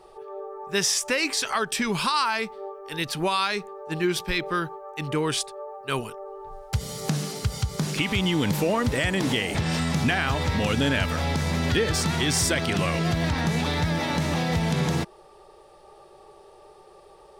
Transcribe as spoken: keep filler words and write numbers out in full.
The stakes are too high, and it's why the newspaper endorsed no one. Keeping you informed and engaged, now more than ever. This is Seculo.